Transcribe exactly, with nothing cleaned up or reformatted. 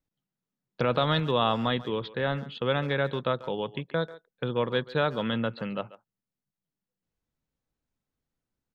Tratamendua amaitu ostean, soberan geratutako botikak ez gordetzea gomendatzen da.